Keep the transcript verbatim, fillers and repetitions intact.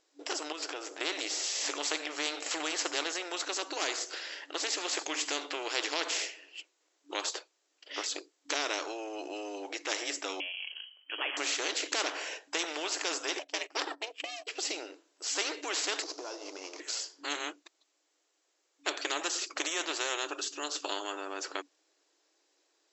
muitas músicas dele, você consegue ver a influência delas em músicas atuais. Eu não sei se você curte tanto Red Hot. Gosto. Gosto. Cara, o, o guitarrista, o Frusciante, cara, tem músicas dele que é claramente, tipo assim, cem por cento inspirado em Jimi Hendrix. Uhum. É porque nada se cria do zero, né? Tudo se transforma, né? Basicamente.